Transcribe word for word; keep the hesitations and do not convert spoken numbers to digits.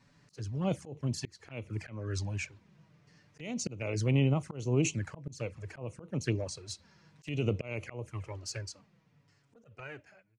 It says, why four point six K for the camera resolution? The answer to that is we need enough resolution to compensate for the color frequency losses due to the Bayer color filter on the sensor. With the Bayer pattern,